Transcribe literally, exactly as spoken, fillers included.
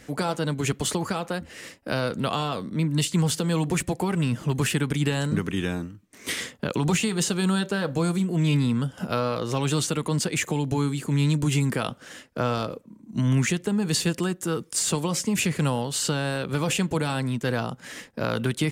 koukáte nebo že posloucháte. No a mým dnešním hostem je Luboš Pokorný. Luboši, dobrý den. Dobrý den. Luboši, vy se věnujete bojovým uměním. Založil jste dokonce i školu bojových umění Budžinka. Můžete mi vysvětlit, co vlastně všechno se ve vašem podání teda do těch